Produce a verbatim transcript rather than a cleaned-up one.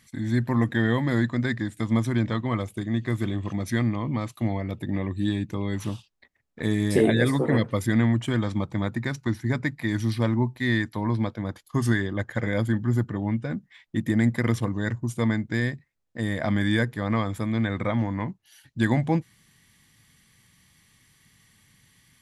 Sí, sí, por lo que veo me doy cuenta de que estás más orientado como a las técnicas de la información, ¿no? Más como a la tecnología y todo eso. Eh, Sí, Hay es algo que me correcto. apasiona mucho de las matemáticas, pues fíjate que eso es algo que todos los matemáticos de la carrera siempre se preguntan y tienen que resolver justamente eh, a medida que van avanzando en el ramo, ¿no? Llegó un punto